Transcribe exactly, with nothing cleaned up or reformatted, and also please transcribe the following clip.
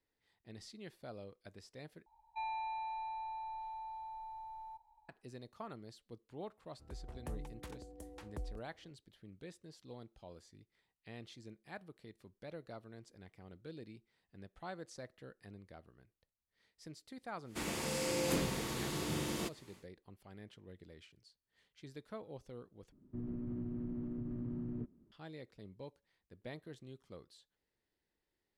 and a senior fellow at the Stanford. Matt is an economist with broad cross-disciplinary interests in the interactions between business, law, and policy, and she's an advocate for better governance and accountability in the private sector and in government. Since two thousand one, policy debate on financial regulations. She's the co-author with highly acclaimed book, The Banker's New Clothes.